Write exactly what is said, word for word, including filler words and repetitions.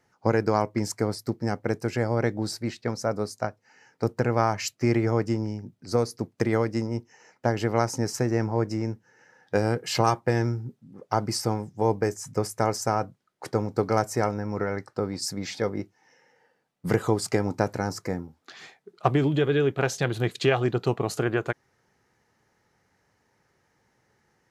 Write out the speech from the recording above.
hore do alpínskeho stupňa, pretože hore k úsvišťom sa dostať, to trvá štyri hodiny, zostup tri hodiny, takže vlastne sedem hodín e, šlapem, aby som vôbec dostal sa k tomuto glaciálnemu reliktovi Svišťovi vrchovskému, tatranskému. Aby ľudia vedeli presne, aby sme ich vtiahli do toho prostredia, tak